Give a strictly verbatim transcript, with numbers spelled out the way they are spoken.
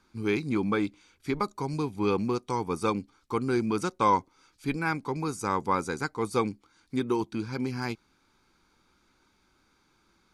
Huế nhiều mây, phía Bắc có mưa vừa, mưa to và dông, có nơi mưa rất to, phía Nam có mưa rào và rải rác có dông, nhiệt độ từ hai mươi hai